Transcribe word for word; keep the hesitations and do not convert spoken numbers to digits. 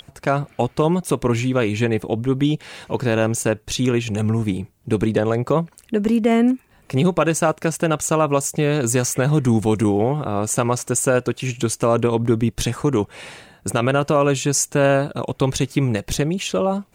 O tom, co prožívají ženy v období, o kterém se příliš nemluví. Dobrý den, Lenko. Dobrý den. Knihu Padesátka jste napsala vlastně z jasného důvodu. Sama jste se totiž dostala do období přechodu. Znamená to ale, že jste o tom předtím nepřemýšlela?